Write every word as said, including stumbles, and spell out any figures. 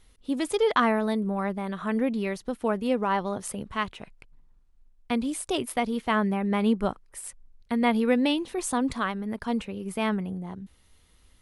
He visited Ireland more than a hundred years before the arrival of Saint Patrick, and he states that he found there many books, and that he remained for some time in the country examining them.